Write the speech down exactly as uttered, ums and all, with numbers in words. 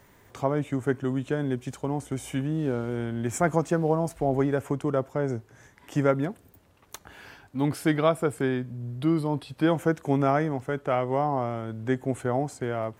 Le travail que vous faites le week-end, les petites relances, le suivi, euh, les cinquantièmes relances pour envoyer la photo, la presse, qui va bien. Donc c'est grâce à ces deux entités en fait, qu'on arrive en fait, à avoir euh, des conférences et à